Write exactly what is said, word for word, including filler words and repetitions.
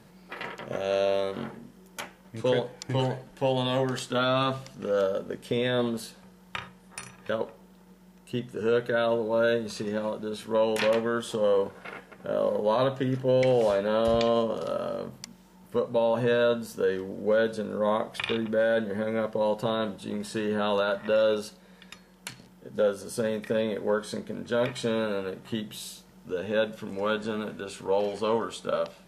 Um, pull, pull, pulling over stuff. The the cams help keep the hook out of the way. You see how it just rolled over. So uh, a lot of people I know, uh, football heads, they wedge in rocks pretty bad and you're hung up all the time. But you can see how that does. It does the same thing. It works in conjunction and it keeps the head from wedging. It just rolls over stuff.